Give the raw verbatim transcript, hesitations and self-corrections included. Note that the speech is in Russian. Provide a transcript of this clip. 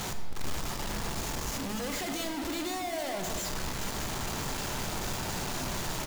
Мы хотим привет!